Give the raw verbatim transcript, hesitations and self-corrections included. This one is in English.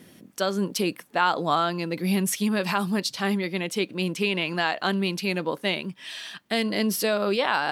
doesn't take that long in the grand scheme of how much time you're going to take maintaining that unmaintainable thing. And and so, yeah,